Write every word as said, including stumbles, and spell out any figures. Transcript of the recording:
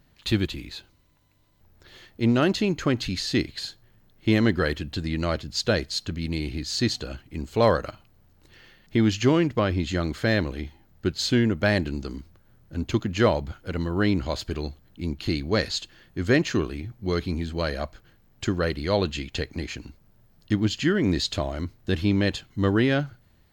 Activities. In nineteen twenty-six, he emigrated to the United States to be near his sister in Florida. He was joined by his young family, but soon abandoned them and took a job at a marine hospital in Key West, eventually working his way up to radiology technician. It was during this time that he met Maria